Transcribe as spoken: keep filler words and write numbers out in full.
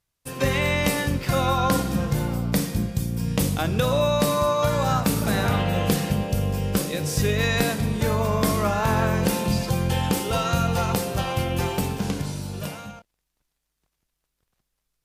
Then call, I know I found it. It's in your eyes. La la la.